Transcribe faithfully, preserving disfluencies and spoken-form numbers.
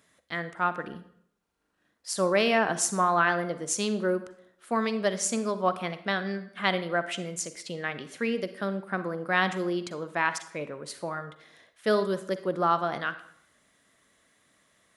and property. Sorea, a small island of the same group, forming but a single volcanic mountain, had an eruption in sixteen ninety-three, the cone crumbling gradually till a vast crater was formed, filled with liquid lava and